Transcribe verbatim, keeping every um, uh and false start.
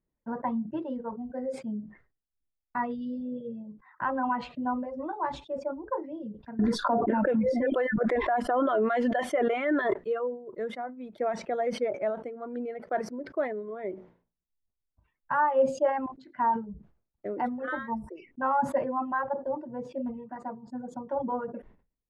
Ela tá em perigo, alguma coisa assim. Aí. Ah, não, acho que não mesmo. Não, acho que esse eu nunca vi. Que ela descobre. Nunca vi, depois eu vou tentar achar o nome. Mas o da Selena, eu, eu já vi, que eu acho que ela, ela tem uma menina que parece muito com ela, não é? Ah, esse é Monte Carlo. Eu... É muito ah, bom. Sim. Nossa, eu amava tanto ver esse filme, ele me passava uma sensação tão boa.